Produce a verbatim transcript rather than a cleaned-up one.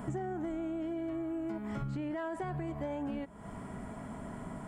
She knows everything you